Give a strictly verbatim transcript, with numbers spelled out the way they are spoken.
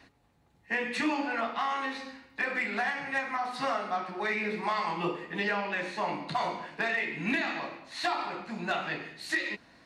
And children are honest. They'll be laughing at my son about the way his mama look. And then y'all let some tongue that ain't never suffered through nothing sitting.